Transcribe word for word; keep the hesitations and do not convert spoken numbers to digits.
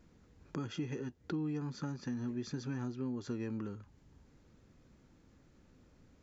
but she had two young sons and her businessman husband was A gambler